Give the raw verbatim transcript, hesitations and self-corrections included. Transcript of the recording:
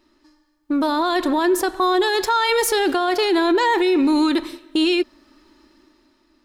But once upon a time Sir got in a merry mood. He